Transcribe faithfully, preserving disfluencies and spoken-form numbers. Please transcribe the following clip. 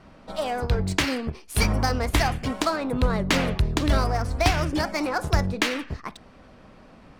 Airworks gloom, sitting by myself, confined to my room. When all else fails, nothing else left to do. I